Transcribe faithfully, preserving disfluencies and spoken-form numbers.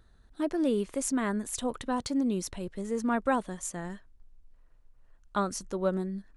I believe this man that's talked about in the newspapers is my brother, sir," answered the woman,